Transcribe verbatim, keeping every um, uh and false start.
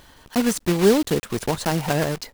I was bewildered with what I heard.